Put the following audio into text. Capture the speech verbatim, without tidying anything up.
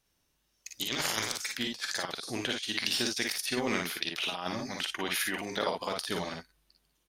Je nach Einsatzgebiet gab es unterschiedliche Sektionen für die Planung und Durchführung der Operationen.